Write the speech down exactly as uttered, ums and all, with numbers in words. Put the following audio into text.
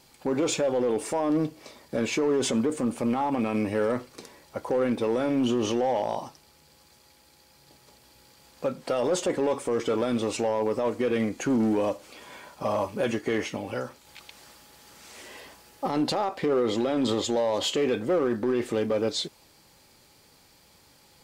we'll just have a little fun and show you some different phenomenon here according to Lenz's law. But uh, let's take a look first at Lenz's law without getting too uh, uh, educational here. On top here is Lenz's law, stated very briefly, but it's